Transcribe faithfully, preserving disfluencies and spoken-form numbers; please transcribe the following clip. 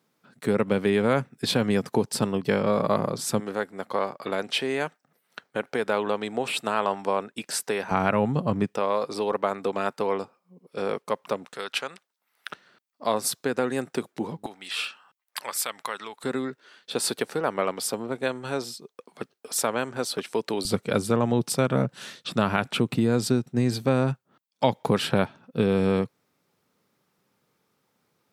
körbevéve, és emiatt koccan ugye a, a szemüvegnek a, a lencséje, mert például ami most nálam van iksz té három, amit az Orbán Domától ö, kaptam kölcsön, az például ilyen tök puha gumis a szemkagyló körül, és ezt, hogyha fölemelem a szemüvegemhez, vagy a szememhez, hogy fotózzak ezzel a módszerrel, és na a hátsó kijelzőt nézve, akkor se ö,